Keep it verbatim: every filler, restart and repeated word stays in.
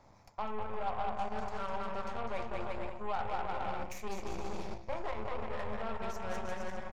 I grew up on the town, the town where I grew up in the community. Then I moved to another business.